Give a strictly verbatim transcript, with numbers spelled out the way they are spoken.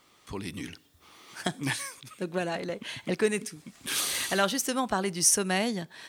pour les nuls. Donc voilà, elle, elle connaît tout. Alors justement, on parlait du sommeil.